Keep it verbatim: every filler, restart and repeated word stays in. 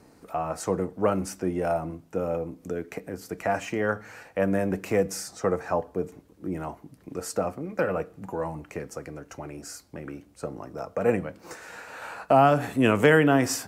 uh, sort of runs the, um, the, the, is the cashier, and then the kids sort of help with, you know, the stuff. And they're like grown kids, like in their twenties, maybe something like that. But anyway, uh, you know, very nice,